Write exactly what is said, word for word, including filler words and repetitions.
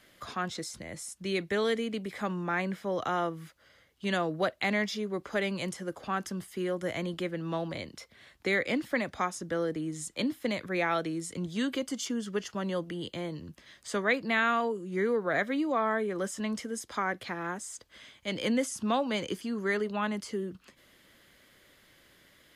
consciousness, the ability to become mindful of, you know, what energy we're putting into the quantum field at any given moment. There are infinite possibilities, infinite realities, and you get to choose which one you'll be in. So right now, you're wherever you are, you're listening to this podcast. And in this moment, if you really wanted to